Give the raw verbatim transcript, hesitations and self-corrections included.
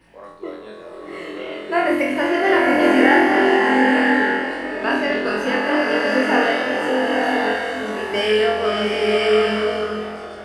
Orang tuanya la detectación de la publicidad va a ser el concierto, entonces habrá que hacer video,